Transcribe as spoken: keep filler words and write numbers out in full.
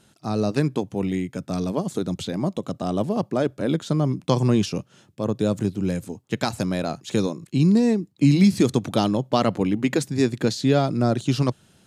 Αλλά δεν το πολύ κατάλαβα, αυτό ήταν ψέμα, το κατάλαβα, απλά επέλεξα να το αγνοήσω, παρότι αύριο δουλεύω και κάθε μέρα σχεδόν. Είναι ηλίθιο αυτό που κάνω πάρα πολύ, μπήκα στη διαδικασία να αρχίσω να